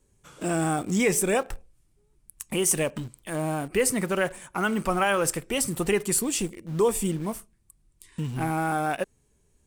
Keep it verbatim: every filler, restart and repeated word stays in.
Есть рэп. Есть рэп. Песня, которая... Она мне понравилась как песня. Тот редкий случай до фильмов. Mm-hmm.